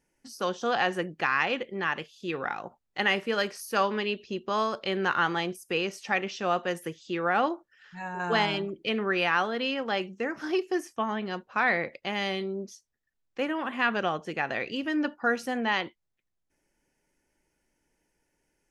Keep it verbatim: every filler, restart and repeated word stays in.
social as a guide, not a hero. And I feel like so many people in the online space try to show up as the hero yeah. when in reality, like their life is falling apart and they don't have it all together. Even the person that